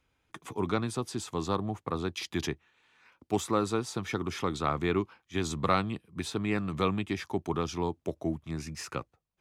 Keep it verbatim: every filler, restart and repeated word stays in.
v organizaci Svazarmu v Praze čtyři. Posléze jsem však došla k závěru, že zbraň by se mi jen velmi těžko podařilo pokoutně získat.